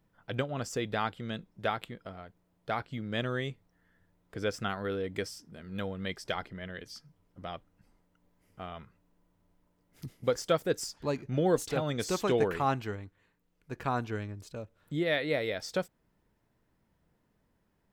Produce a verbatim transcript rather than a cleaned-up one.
I don't want to say document docu uh, documentary, because that's not really, I guess, no one makes documentaries about, um, but stuff that's like more of stuff, telling a stuff story. Stuff like The Conjuring, The Conjuring and stuff. Yeah, yeah, yeah. Stuff